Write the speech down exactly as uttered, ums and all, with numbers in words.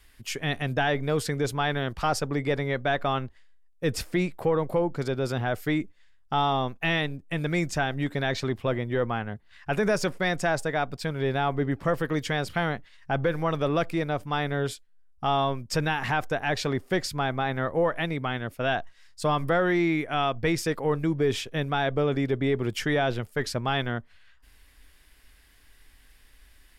and, and diagnosing this minor and possibly getting it back on its feet, quote unquote, because it doesn't have feet. Um, and in the meantime, you can actually plug in your minor. I think that's a fantastic opportunity. Now, to be perfectly transparent, I've been one of the lucky enough minors um, to not have to actually fix my minor or any minor for that. So I'm very uh, basic or noobish in my ability to be able to triage and fix a minor.